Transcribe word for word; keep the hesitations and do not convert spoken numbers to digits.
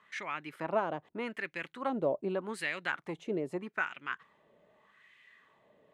Shoah di Ferrara, mentre per Turandot il Museo d'arte cinese di Parma.